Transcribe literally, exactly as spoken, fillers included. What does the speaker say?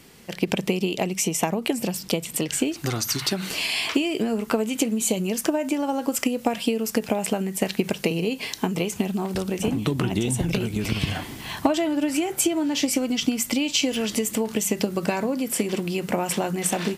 Протоиерей Алексей Сорокин. Здравствуйте, отец Алексей. Здравствуйте. И руководитель миссионерского отдела Вологодской епархии Русской Православной Церкви протоиерей Андрей Смирнов. Добрый день. Добрый отец день, Андрей. Дорогие друзья. Уважаемые друзья, тема нашей сегодняшней встречи — Рождество Пресвятой Богородицы и другие православные события